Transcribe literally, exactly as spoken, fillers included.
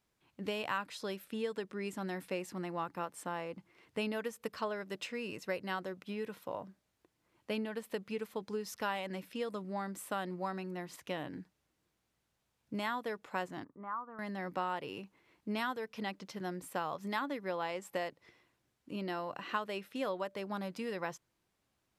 They actually feel the breeze on their face when they walk outside. They notice the color of the trees. Right now they're beautiful. They notice the beautiful blue sky and they feel the warm sun warming their skin. Now they're present. Now they're in their body. Now they're connected to themselves. Now they realize that, you know, how they feel, what they want to do the rest.